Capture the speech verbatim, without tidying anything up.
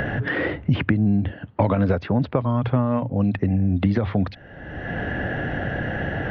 Ich bin Organisationsberater und in dieser Funktion